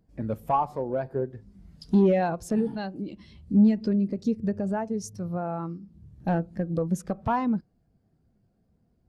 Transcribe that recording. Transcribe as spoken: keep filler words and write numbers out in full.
in the fossil record. И абсолютно нету никаких доказательств как бы в ископаемых.